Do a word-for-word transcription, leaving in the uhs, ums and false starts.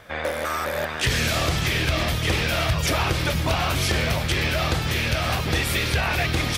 up, get up, get up. Drop the bombshell. Get up, get up. This is out of control.